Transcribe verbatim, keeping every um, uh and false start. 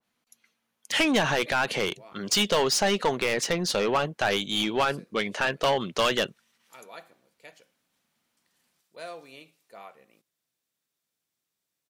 聽日係假期，唔知道西貢嘅清水灣第二灣泳灘多唔多人？ I like them with ketchup. Well, we ain't got any.